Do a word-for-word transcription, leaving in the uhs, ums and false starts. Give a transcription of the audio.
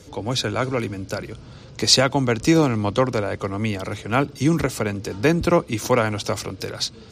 como es el agroalimentario, que se ha convertido en el motor de la economía regional y un referente dentro y fuera de nuestras fronteras.